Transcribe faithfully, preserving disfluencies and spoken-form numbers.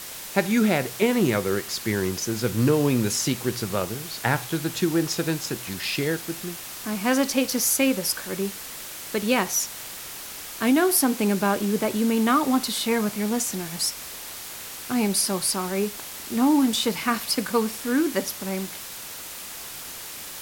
Have you had any other experiences of knowing the secrets of others after the two incidents that you shared with me? I hesitate to say this, Curdy, but yes, I know something about you that you may not want to share with your listeners. I am so sorry. No one should have to go through this, but I'm